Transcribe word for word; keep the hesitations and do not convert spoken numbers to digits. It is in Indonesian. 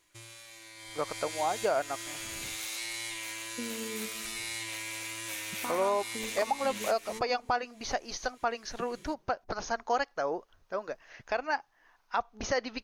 Gak ketemu aja anaknya. Hmm. Kalau emang apa yang paling bisa iseng, paling seru itu perasaan korek, tahu? Tahu nggak? Karena ap, bisa dibikin